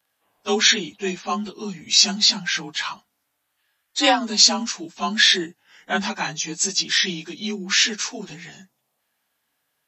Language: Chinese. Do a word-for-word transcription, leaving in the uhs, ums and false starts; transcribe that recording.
都是以对方的恶语相向收场。这样的相处方式让他感觉自己是一个一无是处的人。